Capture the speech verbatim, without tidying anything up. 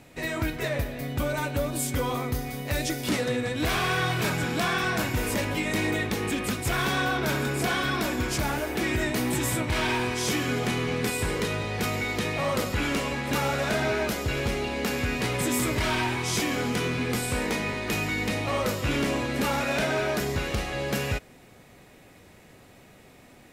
Every day, but I know the score, and you're killing it. Line after line, taking it to, to time after time. You try to beat it to some black shoes or a blue collar, to some black shoes or a blue collar.